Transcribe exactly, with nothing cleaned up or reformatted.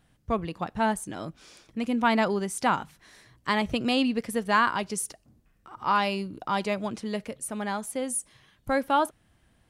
probably quite personal, and they can find out all this stuff. And I think maybe because of that, I just, I, I don't want to look at someone else's profiles.